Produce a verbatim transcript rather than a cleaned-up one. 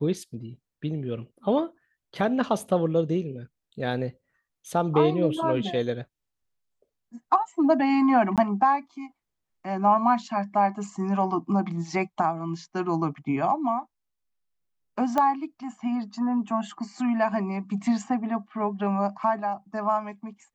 Egoist mi diyeyim? Bilmiyorum. Ama kendi has tavırları değil mi? Yani sen beğeniyorsun Aynen öyle öyle. şeyleri. Aslında beğeniyorum. Hani belki e, normal şartlarda sinir olunabilecek davranışlar olabiliyor ama özellikle seyircinin coşkusuyla hani bitirse bile programı hala devam etmek